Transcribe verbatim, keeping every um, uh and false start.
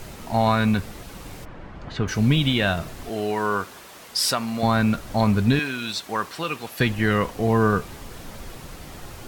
on social media or someone on the news or a political figure or